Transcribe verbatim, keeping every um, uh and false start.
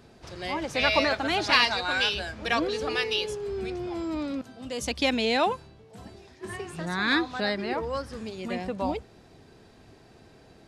Né? Olha, você é, já comeu também? Já, já comi. Brócolis hum. romanês. Muito bom. Um desse aqui é meu. Que sensacional, já, já é meu? Mira. Muito bom. Muito